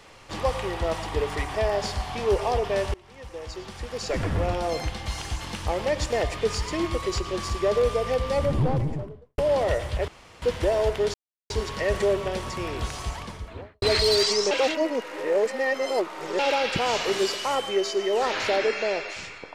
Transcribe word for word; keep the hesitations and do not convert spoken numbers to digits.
Lucky enough to get a free pass, he will automatically be advancing to the second round. Our next match puts two participants together that have never fought each other before, at the Dell versus Android nineteen. Regular human, but man, not on top in this obviously a lopsided match.